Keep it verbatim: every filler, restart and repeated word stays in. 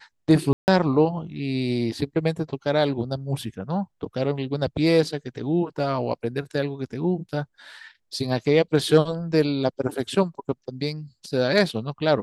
disfrutarlo y simplemente tocar alguna música, ¿no? Tocar alguna pieza que te gusta o aprenderte algo que te gusta, sin aquella presión de la perfección, porque también se da eso, ¿no? Claro,